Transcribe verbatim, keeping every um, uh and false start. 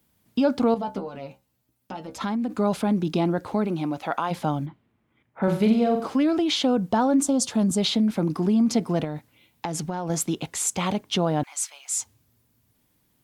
Il Trovatore. By the time the girlfriend began recording him with her iPhone, her video clearly showed Balance's transition from gleam to glitter, as well as the ecstatic joy on his face.